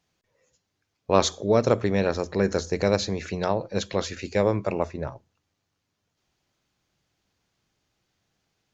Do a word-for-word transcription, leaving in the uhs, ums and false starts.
Les quatre primeres atletes de cada semifinal es classificaven per la final.